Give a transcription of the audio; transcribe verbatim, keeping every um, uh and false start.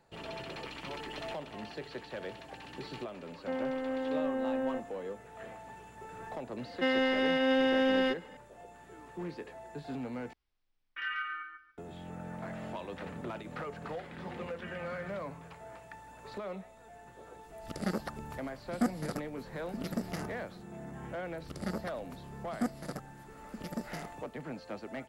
Quantum six six heavy. This is London Centre. Slow line one for you. Quantum six six heavy. Who is it? This is an emergency. I followed the bloody protocol. Told them everything I know. Sloan. Am I certain his name was Helms? Yes. Ernest Helms. Why? What difference does it make?